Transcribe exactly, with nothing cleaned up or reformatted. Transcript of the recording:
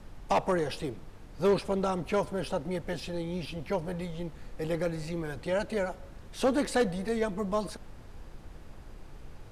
pa përjashtim dhe u shpëndam qoftë me shtatë mijë e pesëqind e një, qoftë me ligjin e legalizimeve tjera tjera, sot e kësaj dite janë përballë